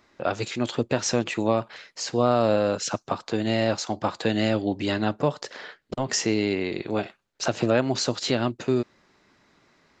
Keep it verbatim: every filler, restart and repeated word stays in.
avec une autre personne, tu vois, soit euh, sa partenaire, son partenaire ou bien n'importe. Donc c'est, ouais, ça fait vraiment sortir un peu